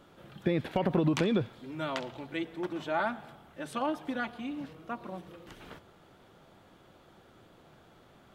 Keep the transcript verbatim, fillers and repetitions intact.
Tem, falta produto ainda? Não, eu comprei tudo já. É só aspirar aqui e tá pronto.